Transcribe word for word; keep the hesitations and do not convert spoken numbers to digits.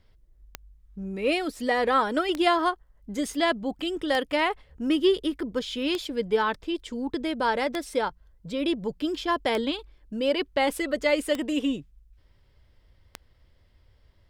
में उसलै र्हान होई गेआ हा जिसलै बुकिंग क्लर्कै मिगी इक बशेश विद्यार्थी छूट दे बारै दस्सेआ जेह्ड़ी बुकिंग शा पैह्लें मेरे पैसे बचाई सकदी ही।